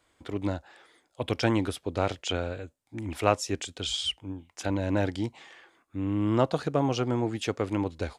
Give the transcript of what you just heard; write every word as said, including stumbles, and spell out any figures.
trudne otoczenie gospodarcze, inflację czy też mm, ceny energii, no to chyba możemy mówić o pewnym oddechu.